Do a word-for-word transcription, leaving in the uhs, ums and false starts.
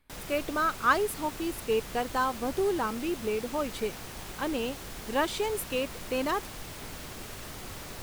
સ્કેટમાં ice hockey skit કરતાં વધુ લાંબી બ્લેડ હોય છે અને રશિયન સ્કેટ તેનાથી